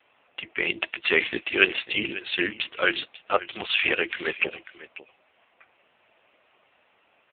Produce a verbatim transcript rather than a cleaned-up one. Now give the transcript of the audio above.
Die Band bezeichnet ihren Stil selbst als Atmospheric Metal.